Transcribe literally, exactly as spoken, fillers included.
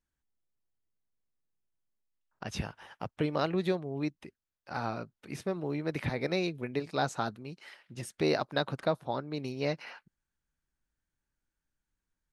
अच्छा। अब प्रीमालू जो मूवी, आ, इसमें मूवी में दिखाया गया ना एक मिडिल क्लास आदमी जिसपे अपना खुद का फोन भी नहीं है।